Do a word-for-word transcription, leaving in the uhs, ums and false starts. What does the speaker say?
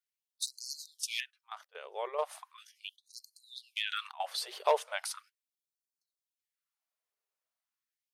machte Roloff nach Bildern auf sich aufmerksam.